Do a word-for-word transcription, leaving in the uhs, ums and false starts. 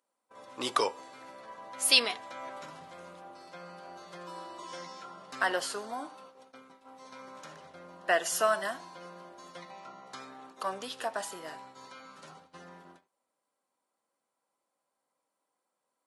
Nico. Sime. A lo sumo, persona con discapacidad.